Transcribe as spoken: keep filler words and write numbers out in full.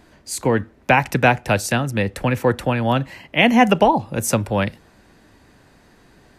scored back-to-back touchdowns, made it twenty-four twenty-one, and had the ball at some point.